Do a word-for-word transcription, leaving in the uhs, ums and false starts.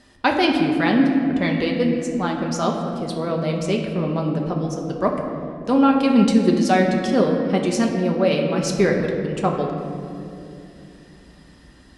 "I thank you, friend," returned David, supplying himself, like his royal namesake, from among the pebbles of the brook. "Though not given to the desire to kill, had you sent me away, my spirit would have been troubled.